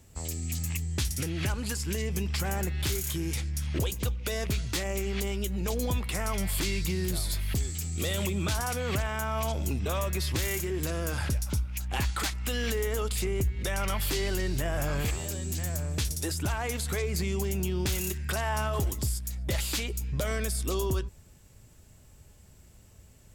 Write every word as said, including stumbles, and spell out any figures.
Man, I'm just living, trying to kick it. Wake up every day, man, you know I'm counting figures. Man, we mobbing around, dog, it's regular. I cracked the little chick down, I'm feeling her. This life's crazy when you in the clouds. That shit burning slow.